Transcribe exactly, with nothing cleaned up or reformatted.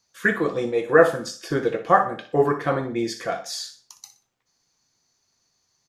frequently make reference to the department overcoming these cuts.